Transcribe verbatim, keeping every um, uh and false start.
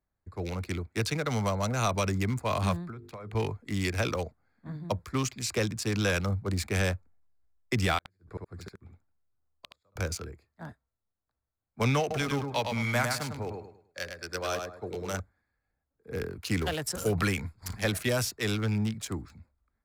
coronakilo. Jeg tænker, der må være mange, der har arbejdet hjemmefra og haft mm. blødt tøj på i et halvt år. Mm-hmm. Og pludselig skal de til et eller andet, hvor de skal have et jakkesæt på, for eksempel. Så passer det ikke. Nej. Hvornår blev du opmærksom på, at der var et corona-kilo-problem? halvfjerds elleve ni tusind.